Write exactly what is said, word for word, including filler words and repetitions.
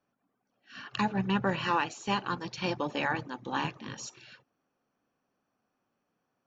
I remember how I sat on the table there in the blackness,